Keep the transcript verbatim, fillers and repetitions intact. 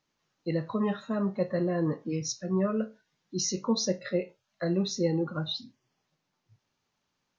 est la première femme catalane et espagnole qui s'est consacrée à l'océanographie.